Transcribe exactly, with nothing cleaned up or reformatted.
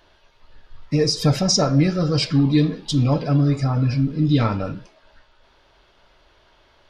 Er ist Verfasser mehrerer Studien zu nordamerikanischen Indianern.